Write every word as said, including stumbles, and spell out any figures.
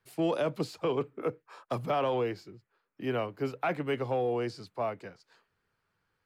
full episode about Oasis, you know, because I could make a whole Oasis podcast.